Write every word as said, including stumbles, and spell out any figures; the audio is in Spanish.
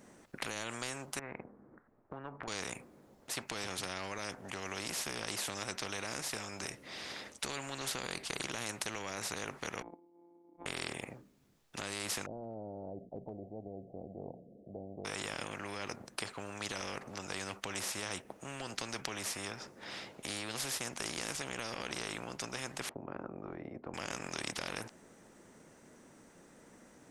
Realmente uno puede, sí puede, o sea, ahora yo lo hice, hay zonas de tolerancia donde todo el mundo sabe que ahí la gente lo va a hacer, pero eh, nadie dice, no, hay, hay policías, de hecho, yo vengo de allá, un lugar que es como un mirador, donde hay unos policías, hay un montón de policías, y uno se siente ahí en ese mirador y hay un montón de gente fumando y tomando y tal.